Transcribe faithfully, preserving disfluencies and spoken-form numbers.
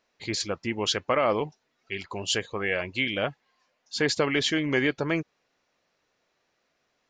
Legislativo separado, el Consejo de Anguila se estableció inmediatamente.